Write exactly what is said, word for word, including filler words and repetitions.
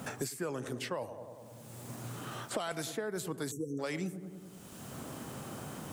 is still in control. So I had to share this with this young lady.